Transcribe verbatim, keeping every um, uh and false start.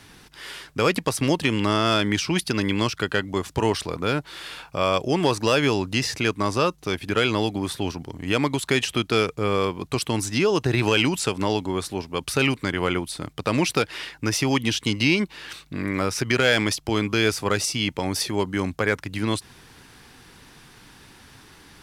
Давайте посмотрим на Мишустина немножко как бы в прошлое. Да? Он возглавил десять лет назад Федеральную налоговую службу. Я могу сказать, что это, то, что он сделал, это революция в налоговой службе, абсолютная революция. Потому что на сегодняшний день собираемость по эн дэ эс в России, по-моему, всего объем порядка девяносто